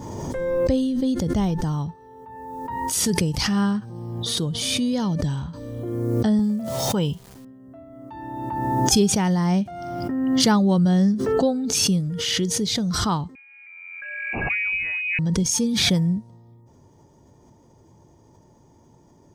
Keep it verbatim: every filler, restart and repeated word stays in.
卑微的带到，赐给他所需要的恩惠。接下来，让我们恭请十字圣号，我们的心神